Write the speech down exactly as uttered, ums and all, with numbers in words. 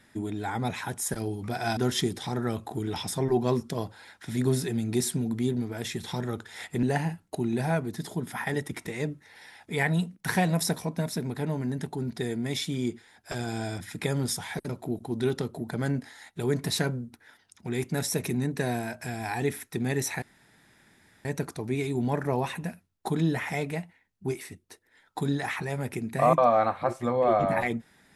واللي عمل حادثة وبقى مقدرش يتحرك، واللي حصل له جلطة ففي جزء من جسمه كبير مبقاش يتحرك، انها كلها بتدخل في حالة اكتئاب. يعني تخيل نفسك، حط نفسك مكانهم، ان انت كنت ماشي آه، في كامل صحتك وقدرتك، وكمان لو انت شاب ولقيت نفسك ان انت آه، عارف تمارس حياتك طبيعي، ومرة واحدة كل حاجة وقفت، كل أحلامك انتهت اه انا حاسس اللي هو وبقيت عادي.